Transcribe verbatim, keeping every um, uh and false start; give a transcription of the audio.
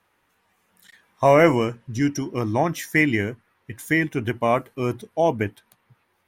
However, due to a launch failure, it failed to depart Earth orbit.